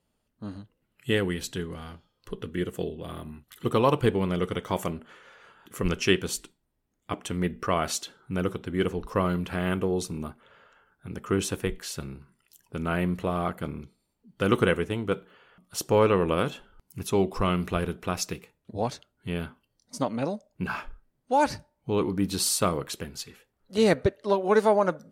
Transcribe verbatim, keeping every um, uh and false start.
Mm-hmm. Yeah, we used to uh, put the beautiful... Um, look, a lot of people, when they look at a coffin from the cheapest up to mid-priced, and they look at the beautiful chromed handles and the and the crucifix and the name plaque, and they look at everything, but spoiler alert, it's all chrome-plated plastic. What? Yeah. It's not metal? No. What? Well, it would be just so expensive. Yeah, but look, what if I want to